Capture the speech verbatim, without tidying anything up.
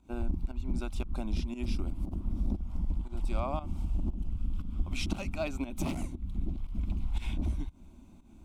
äh, habe ich ihm gesagt, ich habe keine Schneeschuhe. Er hat gesagt, ja, ob ich Steigeisen hätte.